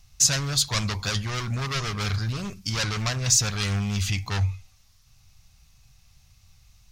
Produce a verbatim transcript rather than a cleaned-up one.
años cuando cayó el muro de Berlín y Alemania se reunificó.